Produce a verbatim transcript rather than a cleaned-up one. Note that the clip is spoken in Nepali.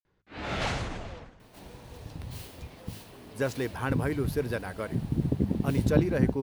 जसले भाँडभैलो सिर्जना गर्यो अनि चलिरहेको